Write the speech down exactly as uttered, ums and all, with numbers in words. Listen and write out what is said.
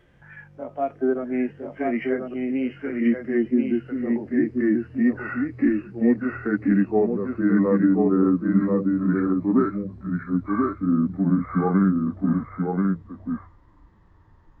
da parte dell'amministrazione, c'è anche i ministri, c'è anche il ministro della questi, che comunque che ricorda quella delle delle punti di centrodestra, progressivamente, progressivamente questo.